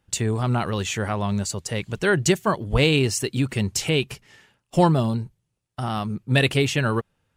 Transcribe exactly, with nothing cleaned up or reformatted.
two. I'm not really sure how long this will take, but there are different ways that you can take hormone um, medication or